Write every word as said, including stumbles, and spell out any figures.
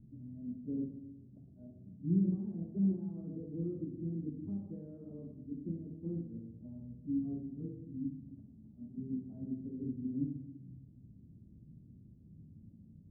And so uh, Nehemiah somehow, as it were, became the cupbearer of the king of Persia, uh, King Artaxerxes, I believe is how you say his name.